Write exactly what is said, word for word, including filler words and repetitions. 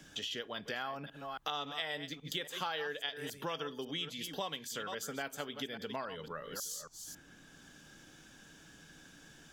Just shit went down, um, and gets hired at his brother Luigi's plumbing service, and that's how we get into Mario Bros.